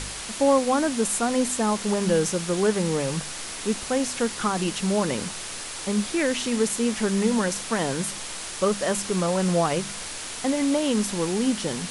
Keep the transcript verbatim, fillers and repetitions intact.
Before one of the sunny south windows of the living room, we placed her cot each morning, and here she received her numerous friends, both Eskimo and white, and their names were legion.